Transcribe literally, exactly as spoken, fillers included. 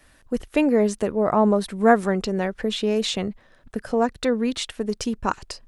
With fingers that were almost reverent in their appreciation, the collector reached for the teapot,